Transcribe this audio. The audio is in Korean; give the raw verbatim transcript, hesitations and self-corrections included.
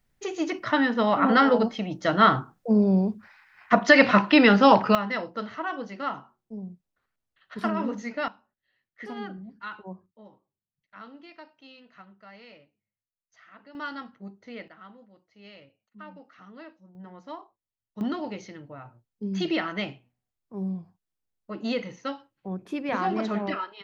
찌지직 하면서 아날로그 어, 티비 있잖아. 어, 갑자기 바뀌면서 그 안에 어떤 할아버지가, 어. 조상님? 할아버지가 큰, 조상님이야? 아, 어, 어, 안개가 낀 강가에 자그마한 보트에, 나무 보트에 음, 타고 강을 건너서 건너고 계시는 거야. 음, 티비 안에. 어, 어, 이해됐어? 어, 티비 무서운 거 절대 안에서, 아니야.